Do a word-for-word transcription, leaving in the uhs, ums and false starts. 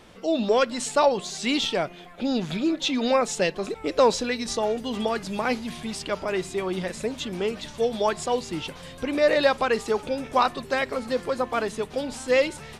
o mod Salsicha com vinte e uma setas. Então se ligue só, um dos mods mais difíceis que apareceu aí recentemente foi o mod Salsicha. Primeiro ele apareceu com quatro teclas, depois apareceu com seis